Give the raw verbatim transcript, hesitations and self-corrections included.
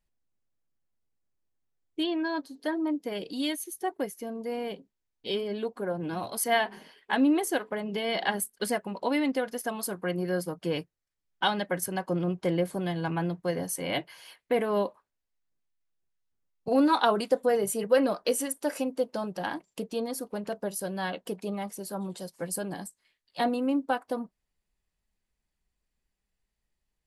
Sí, no, totalmente. Y es esta cuestión de eh, lucro, ¿no? O sea, a mí me sorprende, hasta- o sea, como obviamente ahorita estamos sorprendidos lo que a una persona con un teléfono en la mano puede hacer, pero uno ahorita puede decir, bueno, es esta gente tonta que tiene su cuenta personal, que tiene acceso a muchas personas. A mí me impacta.